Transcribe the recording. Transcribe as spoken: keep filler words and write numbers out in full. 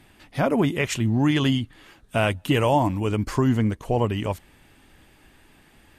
How do we actually really uh, get on with improving the quality of